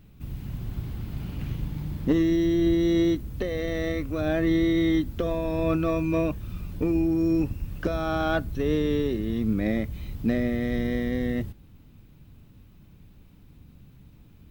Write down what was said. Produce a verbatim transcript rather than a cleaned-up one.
行って割とのもうかぜめね